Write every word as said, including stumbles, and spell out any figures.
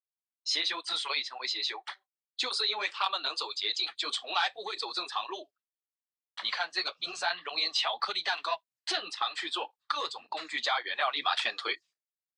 邪修之所以成为邪修，就是因为他们能走捷径，就从来不会走正常路。你看这个冰山熔岩巧克力蛋糕，正常去做，各种工具加原料立马劝退。